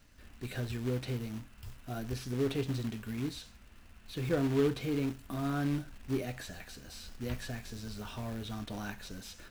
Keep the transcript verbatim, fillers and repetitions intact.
because you're rotating. Uh, this is the rotations in degrees. So here I'm rotating on the x-axis. The x-axis is the horizontal axis.